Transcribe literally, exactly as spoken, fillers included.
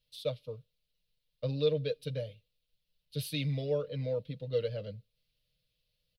suffer a little bit today to see more and more people go to heaven.